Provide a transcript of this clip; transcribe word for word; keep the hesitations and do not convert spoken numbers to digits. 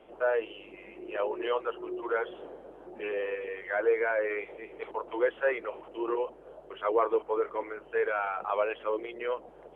e, e a unión das culturas eh, galega e, e portuguesa, e no futuro pues aguardo poder convencer a, a Vanessa Domiño